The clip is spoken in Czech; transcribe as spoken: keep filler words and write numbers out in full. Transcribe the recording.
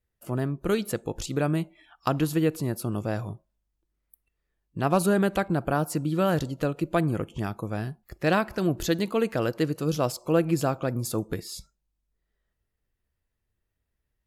telefonem projít se po Příbrami a dozvědět si něco nového. Navazujeme tak na práci bývalé ředitelky paní Ročňákové, která k tomu před několika lety vytvořila s kolegy základní soupis.